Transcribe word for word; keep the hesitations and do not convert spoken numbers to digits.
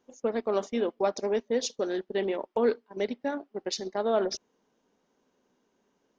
Fue reconocido cuatro veces con el premio All-American representando a los Estados Unidos.